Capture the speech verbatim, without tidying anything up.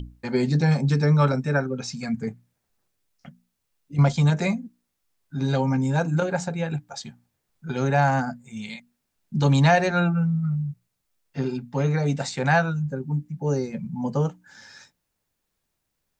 Eh, pero Yo te, yo te vengo a plantear algo lo siguiente. Imagínate, la humanidad logra salir al espacio, logra eh, dominar el, el poder gravitacional de algún tipo de motor